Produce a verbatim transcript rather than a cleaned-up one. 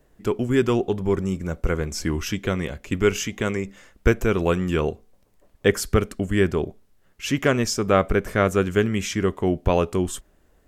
To uviedol odborník na prevenciu šikany a kyberšikany Peter Lendl. Expert uviedol: šikane sa dá predchádzať veľmi širokou paletou spôsobov.